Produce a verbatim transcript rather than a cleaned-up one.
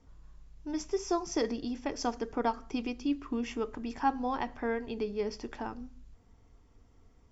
Mister Song said the effects of the productivity push will become more apparent in the years to come